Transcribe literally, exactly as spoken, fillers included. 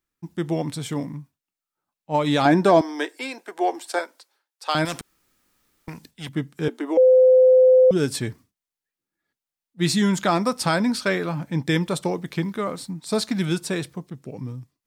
beboermutationen. Og i ejendommen med én beboermutant tegner i beboer udad til. Hvis I ønsker andre tegningsregler end dem, der står i bekendtgørelsen, så skal de vedtages på beboermødet.